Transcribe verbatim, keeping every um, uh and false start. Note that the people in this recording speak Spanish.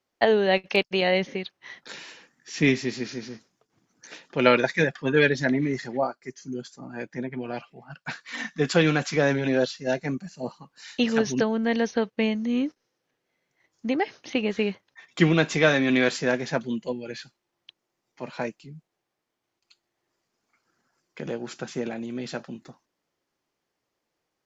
La duda quería decir. Sí, sí, sí, sí, sí. Pues la verdad es que después de ver ese anime dije, guau, qué chulo esto, eh, tiene que molar jugar. De hecho, hay una chica de mi universidad que empezó, Y se justo apuntó, uno de los openings. Dime, sigue, sigue. que hubo una chica de mi universidad que se apuntó por eso, por Haikyuu, que le gusta así el anime y se apuntó.